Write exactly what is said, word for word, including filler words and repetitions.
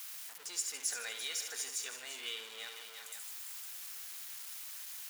Действительно, есть позитивные веяния.